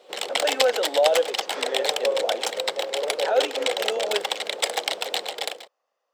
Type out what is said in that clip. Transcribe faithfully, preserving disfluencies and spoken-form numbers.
somebody who has a lot of experience in life, how do you deal with